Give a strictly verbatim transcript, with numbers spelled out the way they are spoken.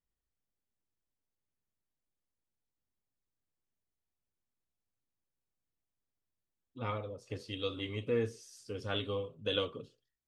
La verdad es que sí, los límites es algo de locos.